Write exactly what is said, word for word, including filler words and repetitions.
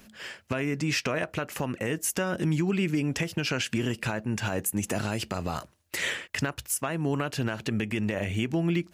weil die Steuerplattform Elster im Juli wegen technischer Schwierigkeiten teils nicht erreichbar war. Knapp zwei Monate nach dem Beginn der Erhebung liegt